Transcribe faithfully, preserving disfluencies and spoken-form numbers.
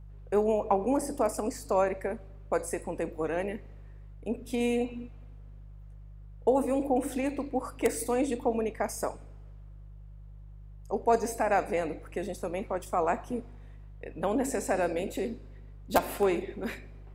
eu, alguma situação histórica, pode ser contemporânea, em que houve um conflito por questões de comunicação. Ou pode estar havendo, porque a gente também pode falar que não necessariamente já foi, né?